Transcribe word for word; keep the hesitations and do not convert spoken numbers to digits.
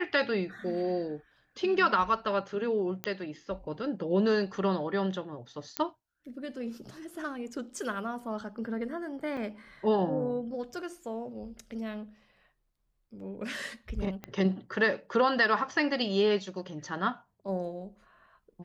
때도 있고, 튕겨 음. 나갔다가 들어올 때도 있었거든? 너는 그런 어려운 점은 없었어? 그게 또 인터넷 상황이 좋진 않아서 가끔 그러긴 하는데, 어, 어, 뭐 어쩌겠어. 뭐 그냥 뭐 그냥 괜- 그래, 그런 대로 학생들이 이해해주고 괜찮아? 어